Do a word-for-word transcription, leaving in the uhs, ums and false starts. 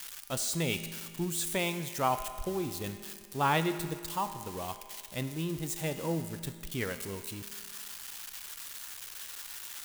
A snake, whose fangs dropped poison, glided to the top of the rock and leaned his head over to peer at Loki.